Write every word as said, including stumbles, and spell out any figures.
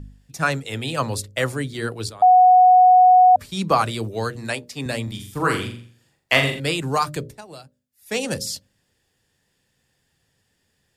Time Emmy almost every year it was on. Peabody Award in nineteen ninety-three, and it made rockapella famous.